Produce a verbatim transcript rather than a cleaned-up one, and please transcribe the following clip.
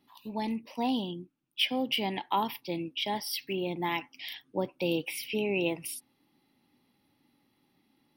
When playing, children often just reenact what they experienced.